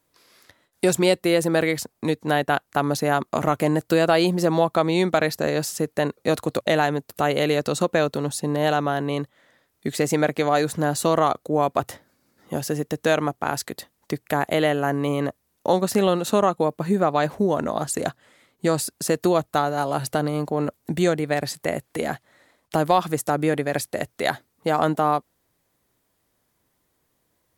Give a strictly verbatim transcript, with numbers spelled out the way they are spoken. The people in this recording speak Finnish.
Jos miettii esimerkiksi nyt näitä tämmöisiä rakennettuja tai ihmisen muokkaamia ympäristöjä, joissa sitten jotkut eläimet tai eliöt on sopeutunut sinne elämään, niin yksi esimerkki vaan just nämä sorakuopat, joissa sitten törmäpääskyt tykkää elellä, niin onko silloin sorakuoppa hyvä vai huono asia, jos se tuottaa tällaista niin kuin biodiversiteettiä tai vahvistaa biodiversiteettiä ja antaa